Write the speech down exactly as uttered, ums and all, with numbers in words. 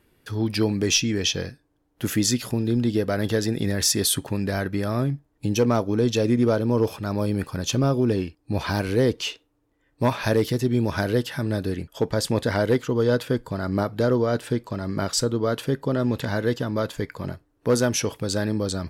تو جنبشی بشه. تو فیزیک خوندیم دیگه، برای اینکه از این اینرسی سکون در بیایم، اینجا مقوله جدیدی برای ما رخنمایی میکنه. چه مقوله‌ای؟ محرک. ما حرکت بی محرک هم نداریم. خب پس متحرک رو باید فکر کنم، مبدا رو باید فکر کنم، مقصد رو باید فکر کنم، متحرک هم باید فکر کنم. بازم شخ بزنیم بازم